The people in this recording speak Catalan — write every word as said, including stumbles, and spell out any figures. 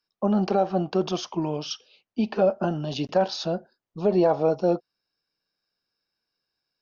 on entraven tots els colors i que en agitar-se variava de